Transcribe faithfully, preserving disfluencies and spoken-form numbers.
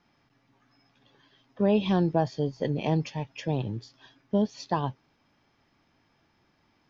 Greyhound buses and Amtrak trains both stop.